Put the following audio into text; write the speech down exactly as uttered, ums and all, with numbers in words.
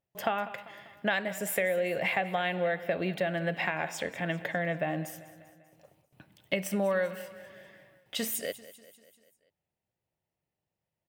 talk, not necessarily headline work that we've done in the past or kind of current events. It's more of just